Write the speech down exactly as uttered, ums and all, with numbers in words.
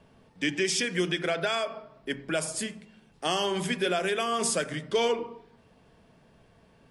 des déchets biodégradables et plastiques en vue de la relance agricole